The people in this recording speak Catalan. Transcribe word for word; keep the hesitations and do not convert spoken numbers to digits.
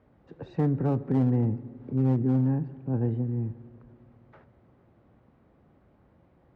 Sempre el primer, i de llunes la de gener.